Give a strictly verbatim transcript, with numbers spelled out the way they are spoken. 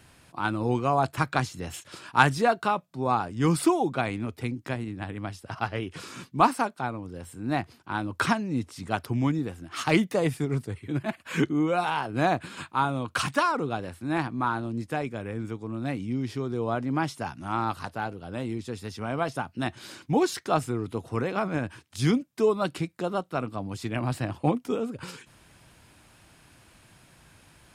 あの小川隆です。アジアカップは予想外の展開になりました。はい、まさかのですね、あの韓日がともにですね敗退するというねうわーね、あのカタールがですね、まあ、あのに大会連続のね優勝で終わりました。あカタールがね優勝してしまいましたね。もしかするとこれがね順当な結果だったのかもしれません。本当ですか。